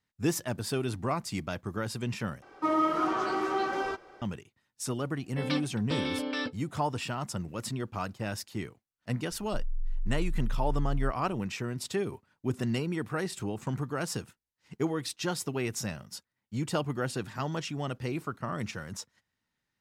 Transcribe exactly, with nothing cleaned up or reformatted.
This episode is brought to you by Progressive Insurance. Comedy, celebrity interviews, or news, you call the shots on what's in your podcast queue. And guess what? Now you can call them on your auto insurance too with the Name Your Price tool from Progressive. It works just the way it sounds. You tell Progressive how much you want to pay for car insurance,